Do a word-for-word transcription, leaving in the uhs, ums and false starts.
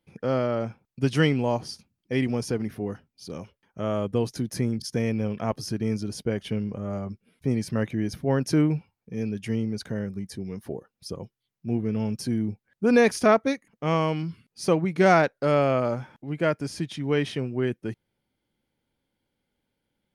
uh, the Dream lost eighty-one seventy-four. So uh, those two teams stand on opposite ends of the spectrum. Uh, Phoenix Mercury is four and two, and the Dream is currently two and four. So moving on to the next topic. Um, so we got uh, we got the situation with the